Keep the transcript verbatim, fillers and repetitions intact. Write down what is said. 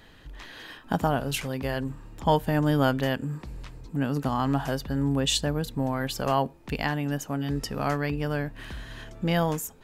I thought it was really good. Whole family loved it. When it was gone, my husband wished there was more, so I'll be adding this one into our regular meals.